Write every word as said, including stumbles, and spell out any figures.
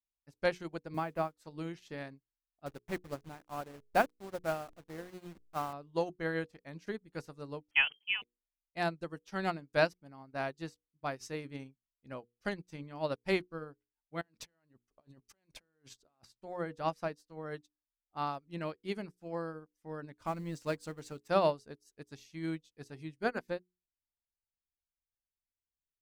especially with the MyDoc solution, uh, the paperless night audit, that's sort of a, a very uh, low barrier to entry because of the low and the return on investment on that, just by saving, you know, printing, you know, all the paper, wear and tear on your on your printers, uh, storage, offsite storage. Um, you know, even for for an economy and select service hotels, it's it's a huge it's a huge benefit.